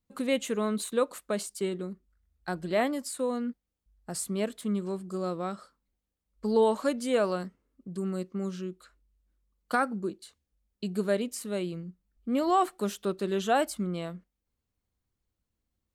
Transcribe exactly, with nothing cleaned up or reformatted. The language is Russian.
К вечеру он слег в постелю, оглянется он, а смерть у него в головах. «Плохо дело», — думает мужик. «Как быть?» И говорит своим: «Неловко что-то лежать мне».